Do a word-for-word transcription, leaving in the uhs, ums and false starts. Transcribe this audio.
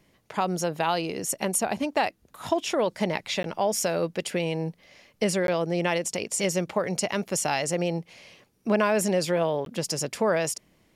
problems of values. And so I think that cultural connection also between Israel and the United States is important to emphasize. I mean, when I was in Israel just as a tourist,